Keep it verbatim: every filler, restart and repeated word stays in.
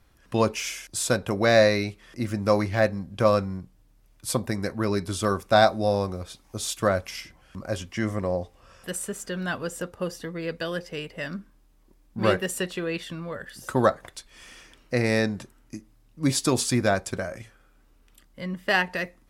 Butch sent away, even though he hadn't done something that really deserved that long a, a stretch as a juvenile. The system that was supposed to rehabilitate him made right. the situation worse. Correct. And we still see that today. In fact, I